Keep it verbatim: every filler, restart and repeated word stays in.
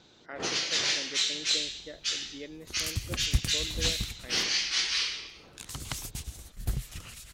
Actos de penitencia el Viernes Santo en Córdoba, España.